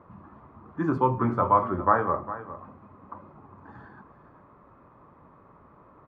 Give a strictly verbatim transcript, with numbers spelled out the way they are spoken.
This is what brings about revival.